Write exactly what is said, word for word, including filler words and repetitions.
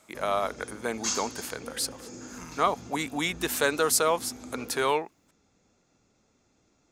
uh, then we don't defend ourselves. No, we, we defend ourselves until